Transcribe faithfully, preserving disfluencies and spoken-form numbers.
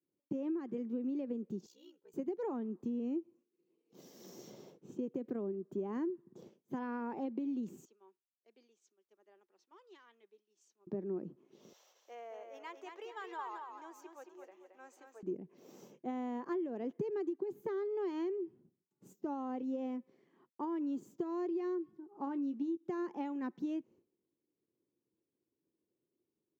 tema del duemilaventicinque. Siete pronti? Siete pronti, eh? Sarà, è bellissimo. È bellissimo il tema dell'anno prossimo. Ogni anno è bellissimo per noi. Eh, in anteprima no, no, non, non si può dire. dire. Non si non può si dire. Eh, allora, il tema di quest'anno è storie. Ogni storia, ogni vita è una pietra.